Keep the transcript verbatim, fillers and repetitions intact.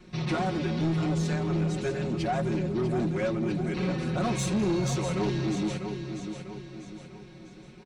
Driving and moving and sailing and spinning, jiving and grooving, wailing and winning. I don't snooze, so I don't lose.